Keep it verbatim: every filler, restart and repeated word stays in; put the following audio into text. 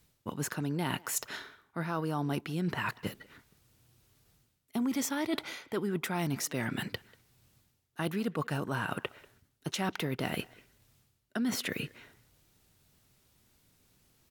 what was coming next, or how we all might be impacted. And we decided that we would try an experiment. I'd read a book out loud, a chapter a day, a mystery.